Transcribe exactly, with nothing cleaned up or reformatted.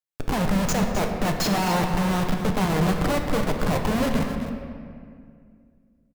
ผ่านการจัดจัดปรัชญาอาณาธิปไตยและครอบครัวปกครองด้วย